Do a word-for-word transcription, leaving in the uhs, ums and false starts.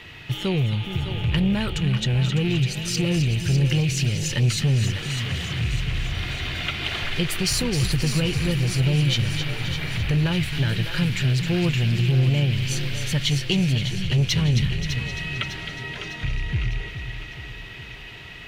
thaw, and meltwater is released slowly from the glaciers and swoon. It's the source of the great rivers of Asia, the lifeblood of countries bordering the Himalayas, such as India and China.